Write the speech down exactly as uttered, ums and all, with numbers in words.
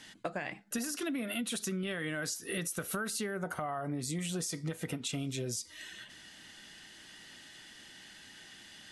Okay. This is going to be an interesting year. You know, it's, it's the first year of the car, and there's usually significant changes.